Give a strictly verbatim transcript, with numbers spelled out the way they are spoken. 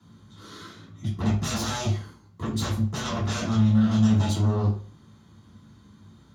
He's pretty busy, put himself about a bit. I mean, I know these are all